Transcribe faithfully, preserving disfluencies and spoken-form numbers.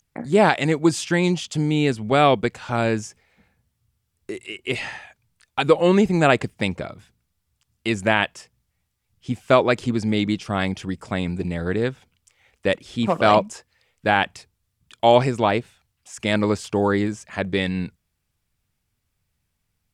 Yeah, and it was strange to me as well because it, it, the only thing that I could think of is that he felt like he was maybe trying to reclaim the narrative, that he totally. felt that all his life, scandalous stories had been